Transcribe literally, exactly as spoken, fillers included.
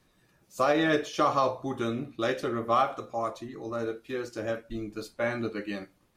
Syed Shahabuddin later revived the party, although it appears to have been disbanded again.